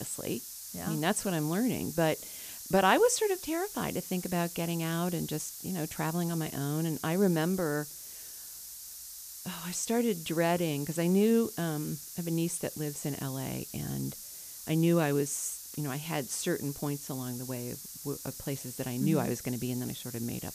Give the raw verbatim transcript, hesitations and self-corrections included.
obviously. Yeah. I mean, that's what I'm learning. But but I was sort of terrified to think about getting out and just, you know, traveling on my own. And I remember, oh, I started dreading, because I knew, um, I have a niece that lives in L A, and I knew I was, you know, I had certain points along the way of, of places that I knew mm-hmm. I was going to be, and then I sort of made up